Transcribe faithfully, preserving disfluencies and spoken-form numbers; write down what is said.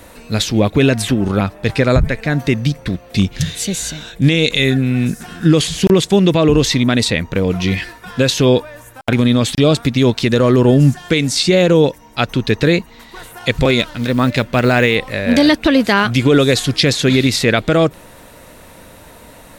la sua, quella azzurra, perché era l'attaccante di tutti. Sì, sì. Ne, ehm, lo, sullo sfondo Paolo Rossi rimane sempre oggi. Adesso arrivano i nostri ospiti, io chiederò a loro un pensiero a tutte e tre e poi andremo anche a parlare eh, dell'attualità, di quello che è successo ieri sera. Però